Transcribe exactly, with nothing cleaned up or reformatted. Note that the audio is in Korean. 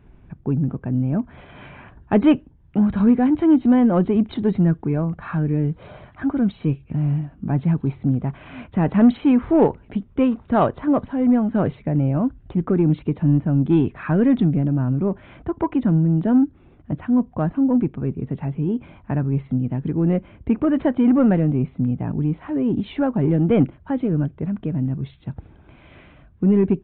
갖고 있는 것 같네요. 아직 어, 더위가 한창이지만 어제 입추도 지났고요. 가을을 한 걸음씩 에, 맞이하고 있습니다. 자, 잠시 후 빅데이터 창업 설명서 시간에요. 길거리 음식의 전성기 가을을 준비하는 마음으로 떡볶이 전문점 창업과 성공 비법에 대해서 자세히 알아보겠습니다. 그리고 오늘 빅보드 차트 일 분 마련되어 있습니다. 우리 사회의 이슈와 관련된 화제 음악들 함께 만나보시죠. 오늘 빅